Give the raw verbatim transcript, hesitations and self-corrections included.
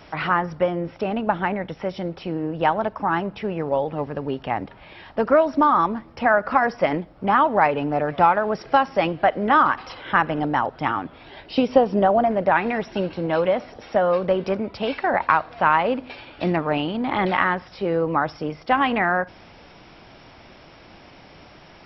has been standing behind her decision to yell at a crying two-year-old over the weekend. The girl's mom, Tara Carson, now writing that her daughter was fussing but not having a meltdown. She says no one in the diner seemed to notice, so they didn't take her outside in the rain. And as to Marcy's Diner,